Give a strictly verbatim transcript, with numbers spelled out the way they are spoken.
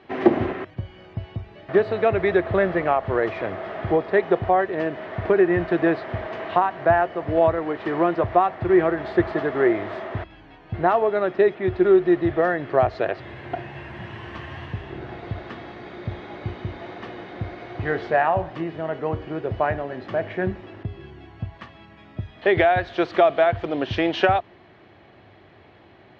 This is going to be the cleansing operation. We'll take the part and put it into this hot bath of water, which it runs about three hundred sixty degrees. Now we're going to take you through the deburring process. Here's Sal. He's going to go through the final inspection. Hey guys, just got back from the machine shop.